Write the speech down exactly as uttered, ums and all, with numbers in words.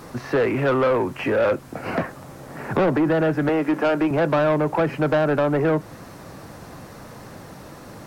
Say hello, Chuck. Well, be that as it may, a good time being had by all, no question about it, on the hill.